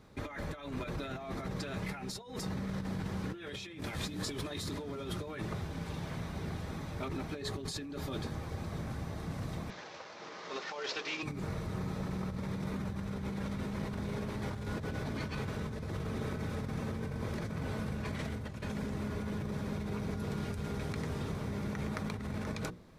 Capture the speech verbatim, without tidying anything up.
back down, but uh, that got uh, cancelled. A bit of a shame actually, because it was nice to go where I was going. Out in a place called Cinderford. For the Forest of Dean.